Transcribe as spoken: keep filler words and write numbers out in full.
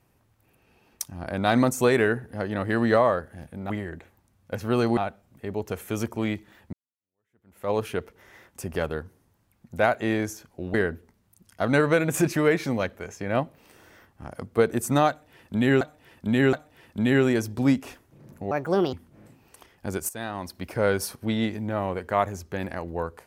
Uh, and nine months later, uh, you know, here we are. And weird. That's really weird. Not able to physically worship and fellowship together. That is weird. I've never been in a situation like this, you know? Uh, but it's not nearly, nearly, nearly as bleak or gloomy as it sounds, because we know that God has been at work